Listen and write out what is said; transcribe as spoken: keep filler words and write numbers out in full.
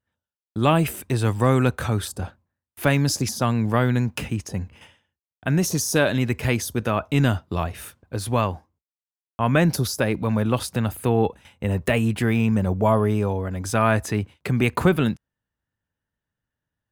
Life is a roller coaster, famously sung Ronan Keating, and this is certainly the case with our inner life as well. Our mental state when we're lost in a thought, in a daydream, in a worry or an anxiety can be equivalent